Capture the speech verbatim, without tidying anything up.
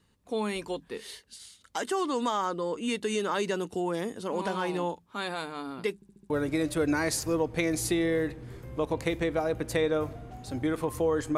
公園行こうって。あ、ちょうどまああの家と家の間の公園、そのお互いの。はいはいはい。で、we're gonna get into a nice little pan-seared local Cape Valley potato, some beautiful foraged